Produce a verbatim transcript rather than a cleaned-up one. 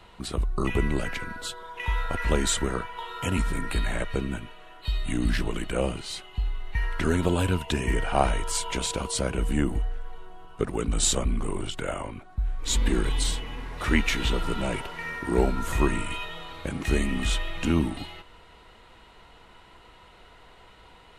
of urban legends, a place where anything can happen and usually does. During the light of day, it hides just outside of view, but when the sun goes down, spirits, creatures of the night, roam free, and things do